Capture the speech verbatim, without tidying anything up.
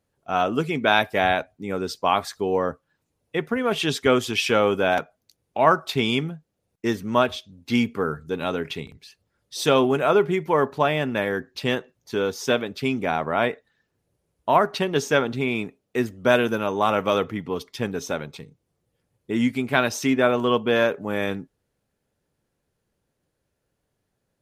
uh, looking back at, you know, this box score, it pretty much just goes to show that our team is much deeper than other teams. So when other people are playing their ten to seventeen guy, right, our ten to seventeen is better than a lot of other people's ten to seventeen. You can kind of see that a little bit when